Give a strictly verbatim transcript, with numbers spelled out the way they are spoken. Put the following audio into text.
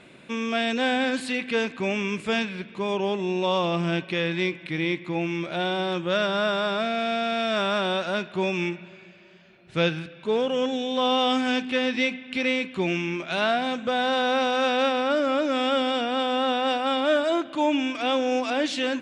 مناسككم فاذكروا الله كذكركم آباءكم فاذكروا الله كذكركم آباءكم أو أشد